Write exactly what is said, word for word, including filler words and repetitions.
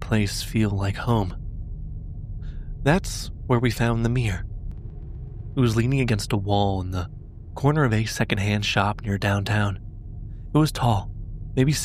place feel like home. That's where we found the mirror. It was leaning against a wall in the corner of a secondhand shop near downtown. It was tall, maybe